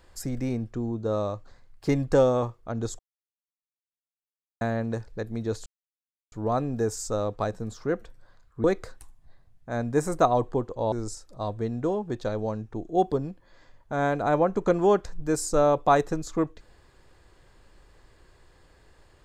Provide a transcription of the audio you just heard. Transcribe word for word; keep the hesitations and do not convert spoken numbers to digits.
C D into the Kinter underscore, and let me just run this uh, Python script quick. And this is the output of this uh, window which I want to open, and I want to convert this uh, Python script